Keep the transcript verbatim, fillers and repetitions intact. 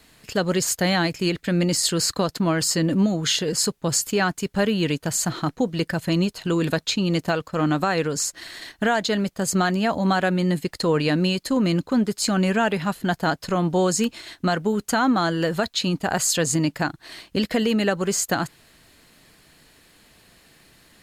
Laburista jgħid li l-Prim Ministru Scott Morrison mhux suppost jagħti pariri tas-saħħa pubblika fejn jidħlu l-vaċċini tal-coronavirus. Raġel mit-Tasmanja u mara minn Victoria mietu minn kundizzjoni rari ħafna ta' trombożi marbuta mal-vaċċin ta' AstraZeneca. Il-kellimi Laburista